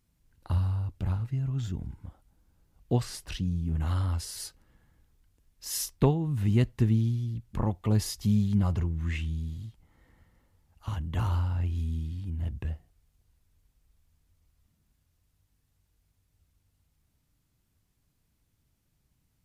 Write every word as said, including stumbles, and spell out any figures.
A právě rozum ostří v nás sto větví proklestí nad růží a dá jí nebe.